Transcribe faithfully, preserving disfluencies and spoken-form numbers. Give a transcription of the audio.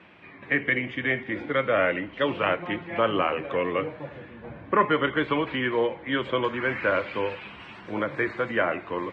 e per incidenti stradali causati dall'alcol. Proprio per questo motivo io sono diventato una testa di alcol.